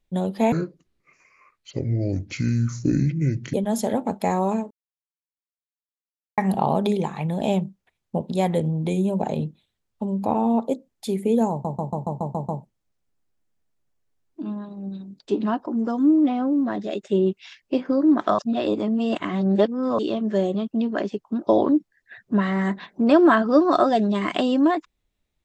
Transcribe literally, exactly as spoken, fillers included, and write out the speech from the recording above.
nơi khác, xong rồi chi phí này kia. cho nó sẽ rất là cao á. Ăn ở đi lại nữa em. Một gia đình đi như vậy không có ít chi phí đâu. Ừm, chị nói cũng đúng, nếu mà vậy thì cái hướng mà ở vậy em nghe à nếu chị em về như, như vậy thì cũng ổn, mà nếu mà hướng ở gần nhà em á